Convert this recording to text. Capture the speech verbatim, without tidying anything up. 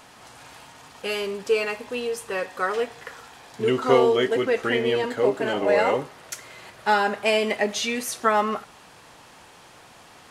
And Dan, I think we used the garlic Nuco liquid, liquid premium, premium coconut, coconut oil, oil. Um, and a juice from